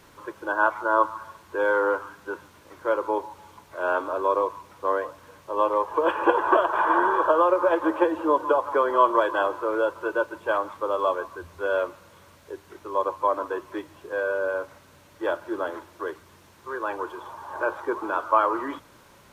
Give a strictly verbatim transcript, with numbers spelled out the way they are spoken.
Six and a half now. They're just incredible. Um, a lot of sorry, a lot of a lot of educational stuff going on right now. So that's uh, that's a challenge, but I love it. It's um, it's, it's a lot of fun, and they speak uh, yeah, a few languages, three, three languages. That's good enough. Uh, were you